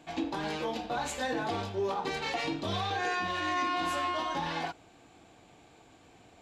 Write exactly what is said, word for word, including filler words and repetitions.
al compás de la bambúa.